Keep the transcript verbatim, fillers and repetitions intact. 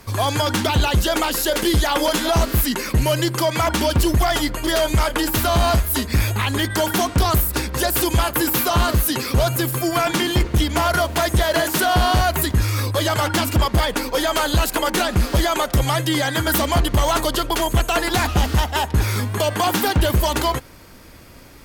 ọmọ gbàlàjẹ́ máa ṣe bí ìyàwó lọ́ọ̀tì mo ní kó má bójú wẹ̀yìn pé ó máa di sọ́ọ̀tì àní kó focus Jésù má ti sọ́ọ̀tì ó ti fún ẹ mílíkì má rò pé jẹrẹ ṣọ́ọ̀tì ó yá máa cash kó máa bite ó yá máa lash kó máa grind ó yá máa commandi ẹni mi sọmọ́dì pàwọ́ àkójọ gbogbo pátá nílẹ̀ bọ̀bọ̀ fèdè fọ́kọ́.